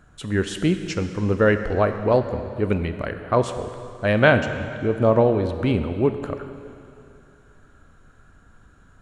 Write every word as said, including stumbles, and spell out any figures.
Of your speech and from the very polite welcome given me by your household, I imagine you have not always been a woodcutter.